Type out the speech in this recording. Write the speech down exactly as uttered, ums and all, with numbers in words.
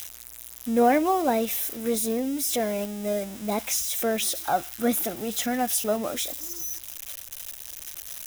Normal life resumes during the next verse of, with the return of slow motion.